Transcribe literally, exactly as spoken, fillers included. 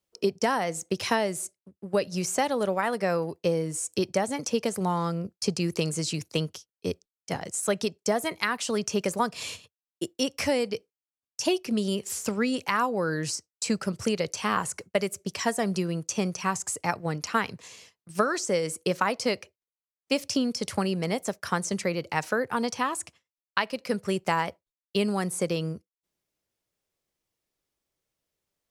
It does, because what you said a little while ago is it doesn't take as long to do things as you think it does. Like, it doesn't actually take as long. It could take me three hours to complete a task, but it's because I'm doing ten tasks at one time. Versus if I took fifteen to twenty minutes of concentrated effort on a task, I could complete that in one sitting